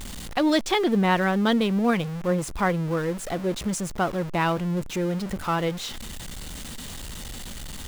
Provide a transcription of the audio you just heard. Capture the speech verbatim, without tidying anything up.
"I will attend to the matter on Monday morning," were his parting words, at which Missus Butler bowed and withdrew into the cottage.